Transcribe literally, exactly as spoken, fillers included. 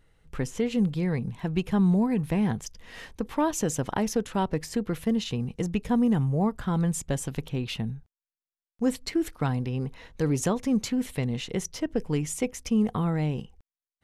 Precision gearing have become more advanced. The process of isotropic superfinishing is becoming a more common specification. With tooth grinding, the resulting tooth finish is typically sixteen R A.